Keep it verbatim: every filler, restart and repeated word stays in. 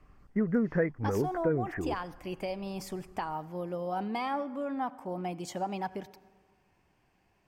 You do take milk, Ma sono don't molti you? altri temi sul tavolo. A Melbourne, come dicevamo in apertura...